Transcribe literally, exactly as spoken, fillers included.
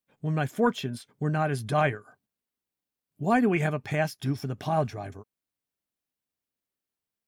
when my fortunes were not as dire. Why do we have a past due for the pile driver?